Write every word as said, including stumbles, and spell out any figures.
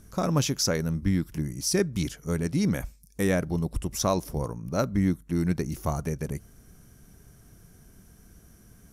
Karmaşık sayının büyüklüğü ise bir, öyle değil mi? Eğer bunu kutupsal formda büyüklüğünü de ifade ederek